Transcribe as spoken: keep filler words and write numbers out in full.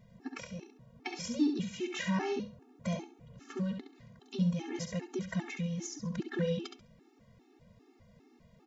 Okay, actually, if you try that food in their respective countries, it will be great.